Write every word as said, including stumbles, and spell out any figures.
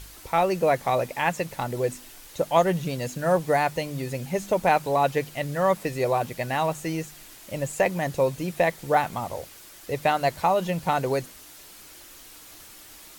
polyglycolic acid conduits to autogenous nerve grafting using histopathologic and neurophysiologic analyses in a segmental defect rat model. They found that collagen conduits